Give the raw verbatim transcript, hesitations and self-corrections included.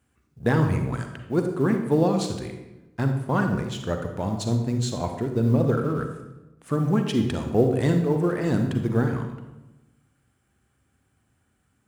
Down he went with great velocity, and finally struck upon something softer than Mother Earth, from which he tumbled end over end to the ground.